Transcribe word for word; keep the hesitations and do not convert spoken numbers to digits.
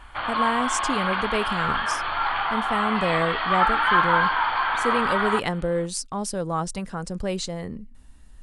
At last he entered the bakehouse, and found there Robert Cruder, sitting over the embers, also lost in contemplation.